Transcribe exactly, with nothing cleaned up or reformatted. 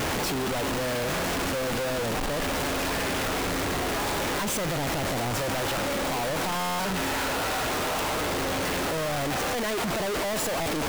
to like their further like that. I said that I thought that Azerbaijan qualified, and and I but I also I think